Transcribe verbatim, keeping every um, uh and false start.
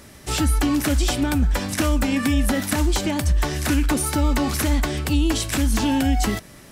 Wszystkim, co dziś mam, w tobie widzę cały świat. Tylko z tobą chcę iść przez życie.